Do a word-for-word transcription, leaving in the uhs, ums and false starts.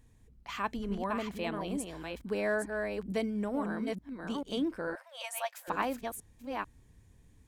happy Mormon families where the norm, the anchor is like five. Yeah.